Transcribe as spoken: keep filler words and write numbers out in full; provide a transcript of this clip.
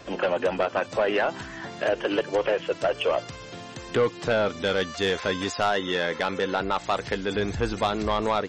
ከመገንባት አኳያ ትልቅ ቦታ ይሰጣቸዋል። ዶክተር ደረጀ ፈይሳ የጋምቤላና አፋር ክልልን ህዝብ አኗኗር